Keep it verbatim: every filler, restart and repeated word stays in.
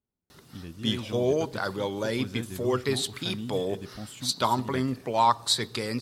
Behold, I will lay before this people stumbling blocks against